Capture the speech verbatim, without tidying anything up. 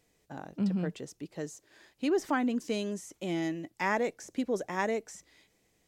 uh, mm-hmm. to purchase, because he was finding things in attics, people's attics,